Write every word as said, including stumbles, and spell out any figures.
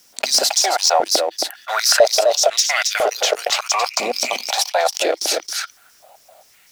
Uses two results, and we set the lesson display objects.